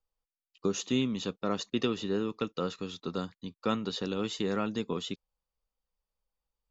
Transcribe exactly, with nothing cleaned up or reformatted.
Kostüümi saab pärast pidusid edukalt taaskasutada ning kanda selle osi eraldi koos igaühe teise kostüümiga.